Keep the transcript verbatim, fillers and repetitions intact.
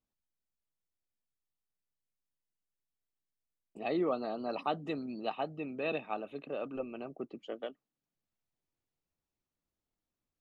ايوه، انا انا لحد م- لحد امبارح على فكره قبل ما انام كنت مشغل.